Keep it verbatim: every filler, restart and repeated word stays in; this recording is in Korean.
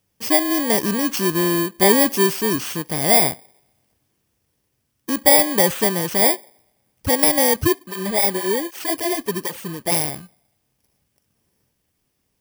생님의 이미지를 보여줄 수 있을 때 이번 레슨에서 대면의 팁 문화를 소개해드리겠습니다.